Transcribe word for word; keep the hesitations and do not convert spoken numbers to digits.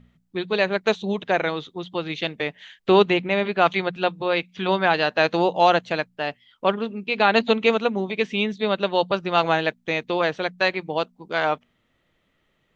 बिल्कुल ऐसा लगता है सूट कर रहे हैं उस उस पोजीशन पे। तो वो देखने में भी काफी मतलब वो एक फ्लो में आ जाता है, तो वो और अच्छा लगता है। और उनके गाने सुन के मतलब मूवी के सीन्स भी मतलब वापस दिमाग में आने लगते हैं, तो ऐसा लगता है कि बहुत